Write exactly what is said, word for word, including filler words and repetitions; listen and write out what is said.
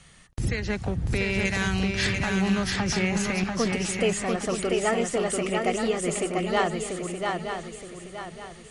Se recuperan, algunos fallecen. Con tristeza, las autoridades de la Secretaría de Seguridad